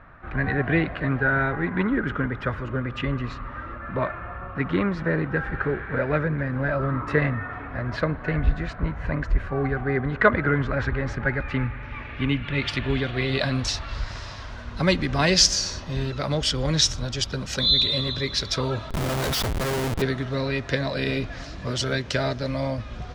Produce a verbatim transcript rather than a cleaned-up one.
into the break, and uh, we, we knew it was going to be tough. There was going to be changes, but the game's very difficult with eleven men, let alone ten, and sometimes you just need things to fall your way. When you come to grounds like this against the bigger team, you need breaks to go your way, and I might be biased, uh, but I'm also honest, and I just didn't think we get any breaks at all. David Goodwillie, penalty, was a red card or no.